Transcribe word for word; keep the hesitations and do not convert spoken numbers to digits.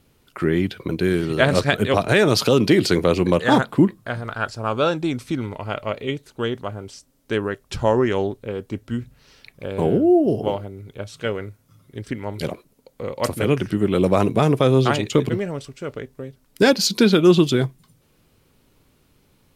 great, men det ja, han, er han, par, han har skrevet en del ting faktisk, åbenbart. Ja, ah, cool. Ja, han, altså, han har været en del film, og, og eighth grade var hans directorial øh, debut, øh, oh. hvor han ja, skrev en, en film om... Eller øh, forfatterdebut, eller var han, var han faktisk også instruktør på det? Nej, jeg mener, han var instruktør på eighth grade. Ja, det, det, det, det er så til, ja.